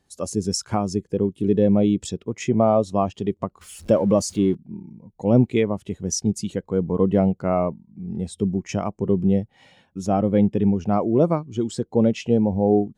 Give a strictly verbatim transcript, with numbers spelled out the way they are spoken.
asi ze zkázy, kterou ti lidé mají před očima, zvlášť tedy pak v té oblasti kolem Kyjeva, v těch vesnicích, jako je Boroďanka, město Buča a podobně. Zároveň tedy možná úleva, že už se konečně mohou